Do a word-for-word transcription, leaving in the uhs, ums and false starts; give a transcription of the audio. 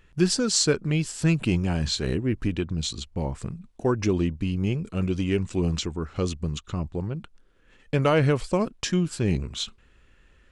"This has set me thinking, I say," repeated Missus Boffin, cordially beaming under the influence of her husband's compliment. "And I have thought two things.